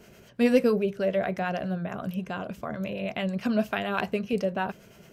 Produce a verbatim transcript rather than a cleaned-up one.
Maybe like a week later, I got it in the mail and he got it for me. And come to find out, I think he did that